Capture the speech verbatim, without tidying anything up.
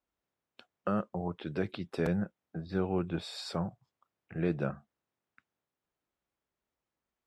un route d'Aquitaine, zéro deux, cent Lesdins